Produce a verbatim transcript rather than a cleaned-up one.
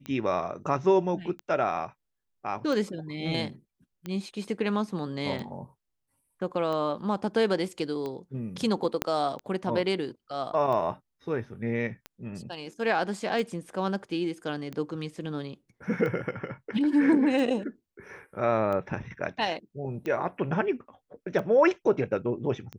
ティー は画像も送ったら、はい、あそうですよね、うん、認識してくれますもんね。だからまあ例えばですけど、うん、キノコとかこれ食べれるとか、ああそうですよね、うん、確かにそれは私愛知に使わなくていいですからね、毒味するのに。ああ確かに、はい、うん、じゃああと何かじゃあもう一個ってやったら ど, どうします？